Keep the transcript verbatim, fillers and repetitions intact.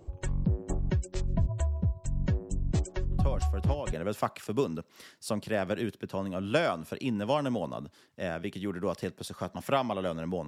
Företagen, ett fackförbund som kräver utbetalning av lön för innevarande månad, eh, vilket gjorde då att helt plötsligt sköt man fram alla löner i månaden.